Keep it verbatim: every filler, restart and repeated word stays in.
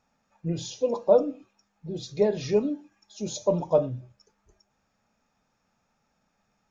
n usfelqem d usgerjem s usqemqem.